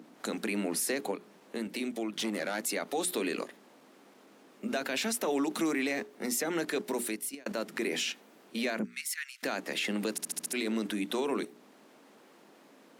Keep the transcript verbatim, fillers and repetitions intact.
în primul secol, în timpul generației apostolilor? Dacă așa stau lucrurile, înseamnă că profeția a dat greș, iar mesianitatea și învățăturile Mântuitorului